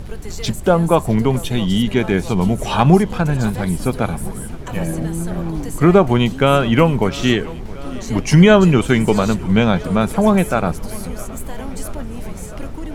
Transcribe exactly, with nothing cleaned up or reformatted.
집단과 공동체 이익에 대해서 너무 과몰입하는 현상이 있었다라는 거예요. 예. 그러다 보니까 이런 것이 뭐 중요한 요소인 것만은 분명하지만 상황에 따라서